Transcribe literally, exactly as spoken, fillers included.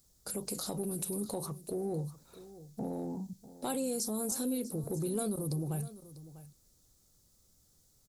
그렇게 가보면 좋을 것 같고, 어, 파리에서 한 삼 일 보고 밀라노로 넘어갈